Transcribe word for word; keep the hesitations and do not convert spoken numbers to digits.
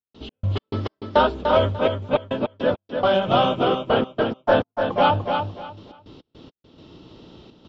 Another